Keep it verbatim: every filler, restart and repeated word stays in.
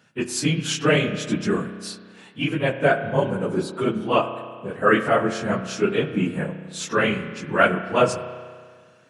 It seemed strange to Durrance, even at that moment of his good luck, that Harry Faversham should envy him, strange and rather pleasant.